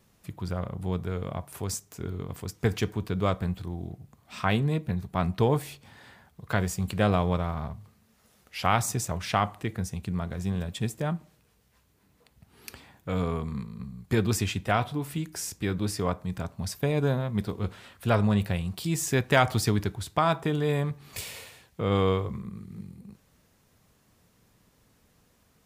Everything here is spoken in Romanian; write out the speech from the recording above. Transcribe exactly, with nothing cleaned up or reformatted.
Ficuza vodă a fost, a fost percepută doar pentru haine, pentru pantofi, care se închidea la ora șase sau șapte, când se închid magazinele acestea. Pierduse și teatru fix, pierduse o anumită atmosferă, filarmonica e închisă, teatru se uită cu spatele.